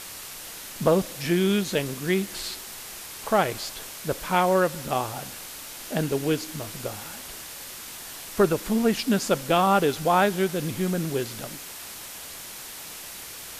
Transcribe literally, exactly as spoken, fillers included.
both Jews and Greeks, Christ, the power of God and the wisdom of God. For the foolishness of God is wiser than human wisdom,